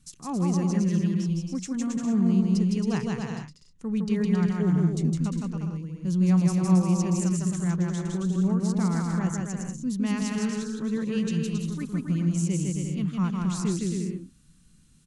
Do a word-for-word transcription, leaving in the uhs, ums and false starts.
always at their meetings, which were known only to the elect, for we dared not hold them too publicly, as we almost always had some travelers toward the North Star present, whose masters or their agents were frequently in the city in hot pursuit.